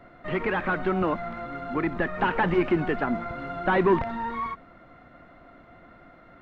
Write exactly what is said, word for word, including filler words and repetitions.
ঢেকে রাখার জন্য গরিবদের টাকা দিয়ে কিনতে চান, তাই বল।